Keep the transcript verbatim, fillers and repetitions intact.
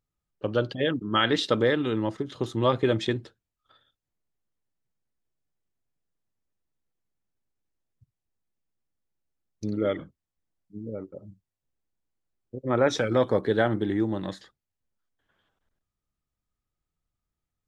طب ده انت ايه معلش، طب ايه اللي المفروض تخصم لها كده مش انت؟ لا لا لا لا، هو ملهاش علاقة كده، اعمل بالهيومن اصلا.